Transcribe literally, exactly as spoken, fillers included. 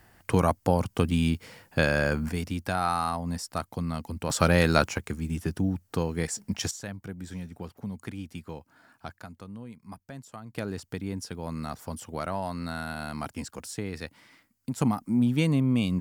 tuo rapporto di eh, verità, onestà con, con tua sorella, cioè che vi dite tutto, che s- c'è sempre bisogno di qualcuno critico accanto a noi, ma penso anche alle esperienze con Alfonso Cuarón, eh, Martin Scorsese. Insomma, mi viene in mente